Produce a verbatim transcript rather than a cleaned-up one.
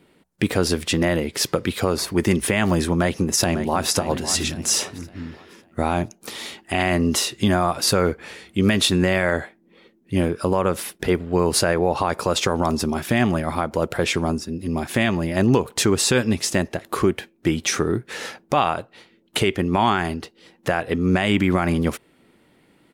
because of genetics, but because within families we're making the same making lifestyle the same decisions, mm-hmm. right? And, you know, so you mentioned there, you know, a lot of people will say, well, high cholesterol runs in my family or high blood pressure runs in, in my family. And look, to a certain extent that could be true, but keep in mind that it may be running in your